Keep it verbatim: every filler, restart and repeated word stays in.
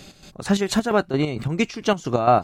사실 찾아봤더니 경기 출장 수가